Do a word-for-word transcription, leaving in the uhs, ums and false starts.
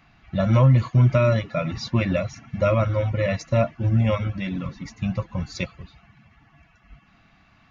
La noble junta de Cabezuelas daba nombre a esta unión de los distintos concejos.